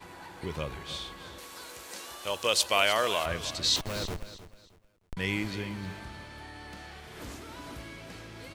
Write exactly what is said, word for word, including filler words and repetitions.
with others. Help us by our lives to spread amazing